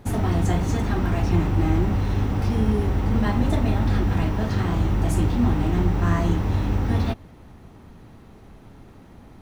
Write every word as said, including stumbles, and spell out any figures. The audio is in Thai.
สบายใจที่จะทำอะไรขนาดนั้นคือคุณแม่ไม่จำเป็นต้องทำอะไรเพื่อใครแต่สิ่งที่หมอแนะนำไปเพื่อ